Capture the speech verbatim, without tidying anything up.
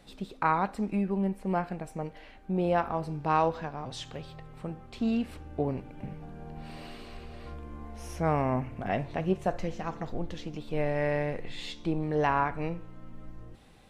Wichtig, Atemübungen zu machen, dass man mehr aus dem Bauch heraus spricht, von tief unten. So, nein, da gibt es natürlich auch noch unterschiedliche Stimmlagen.